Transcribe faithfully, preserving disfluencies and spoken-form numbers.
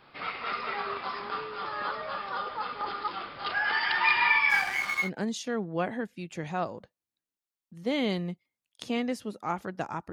and unsure what her future held. Then, Candace was offered the opportunity